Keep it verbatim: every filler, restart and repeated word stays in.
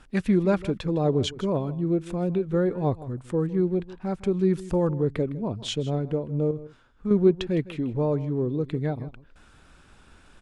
If you left it till I was gone, you would find it very awkward, for you would have to leave Thornwick at once, and I don't know who would take you while you were looking out."